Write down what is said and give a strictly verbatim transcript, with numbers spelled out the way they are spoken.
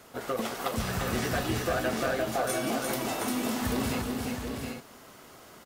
Betul, betul. Jadi tadi itu ada perayaan